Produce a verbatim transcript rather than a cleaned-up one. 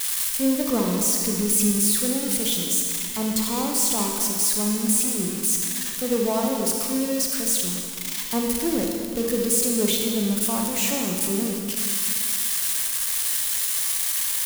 Through the glass could be seen swimming fishes and tall stalks of swaying seaweeds, for the water was clear as crystal, and through it they could distinguish even the farther shore of the lake.